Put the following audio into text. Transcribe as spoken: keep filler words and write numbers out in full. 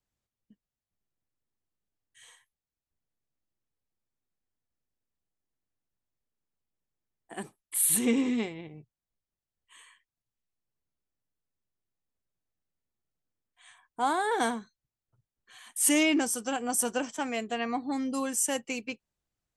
Sí. Ah, sí, nosotros, nosotros también tenemos un dulce típico